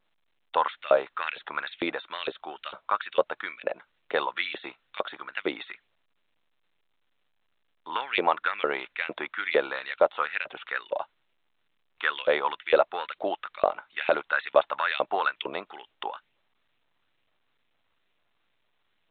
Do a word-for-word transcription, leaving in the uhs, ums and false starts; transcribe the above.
Torstai kahdeskymmenesviides maaliskuuta kaksituhattakymmenen, kello viisi kaksikymmentäviisi. Laurie Montgomery kääntyi kyrjelleen ja katsoi herätyskelloa. Kello ei ollut vielä puolta kuuttakaan ja hälyttäisi vasta vajaan puolen tunnin kuluttua.